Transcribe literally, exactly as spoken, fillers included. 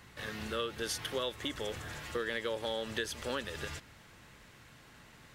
And there's twelve people who are going to go home disappointed.